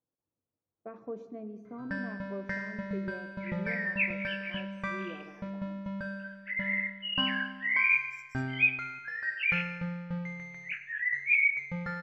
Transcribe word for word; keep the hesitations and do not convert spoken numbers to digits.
و خوشنویسان و نقاشان به یادگیری نقاشی‌هایش روی آوردند.